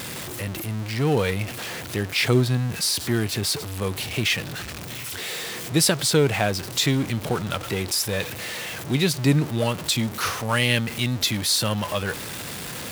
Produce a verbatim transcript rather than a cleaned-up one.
and enjoy their chosen spiritus vocation. This episode has two important updates that we just didn't want to cram into some other